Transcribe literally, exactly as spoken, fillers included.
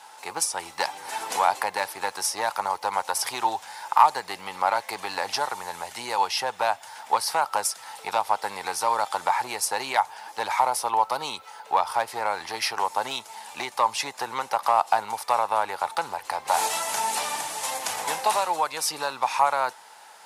بالصيد. وأكد في ذات السياق أنه تم تسخير عدد من مراكب الجر من المهدية والشابة وصفاقس، إضافة إلى الزورق البحري السريع للحرس الوطني وخيفر الجيش الوطني لتمشيط المنطقة المفترضة لغرق المركب. ينتظر أن يصل البحارة